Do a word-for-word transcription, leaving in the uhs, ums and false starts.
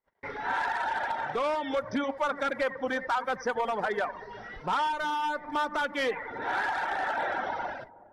दो मुट्ठी ऊपर करके पूरी ताकत से बोलो भाइयों, भारत माता की।